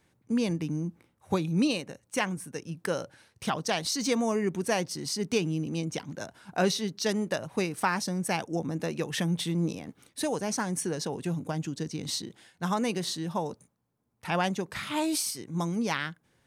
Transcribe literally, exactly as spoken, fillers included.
面临毁灭的这样子的一个挑战。世界末日不再只是电影里面讲的，而是真的会发生在我们的有生之年。所以我在上一次的时候我就很关注这件事，然后那个时候台湾就开始萌芽